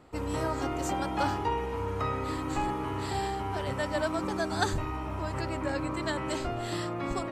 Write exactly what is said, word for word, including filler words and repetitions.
見栄を張ってしまった。我ながらバカだな。追いかけてあげてなんて本